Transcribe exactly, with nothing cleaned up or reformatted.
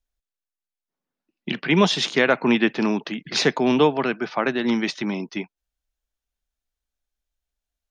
Il primo si schiera con i detenuti, il secondo vorrebbe fare degli investimenti.